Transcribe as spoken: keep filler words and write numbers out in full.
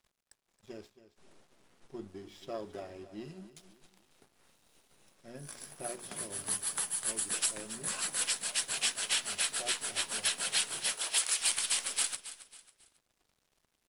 just put the Salga I D and start showing all the family and start